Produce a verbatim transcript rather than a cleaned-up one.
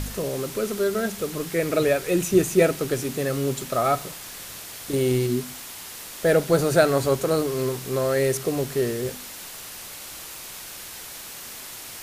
esto, ¿me puedes apoyar con esto? Porque en realidad él sí es cierto que sí tiene mucho trabajo. Y, pero pues, o sea, nosotros no, no es como que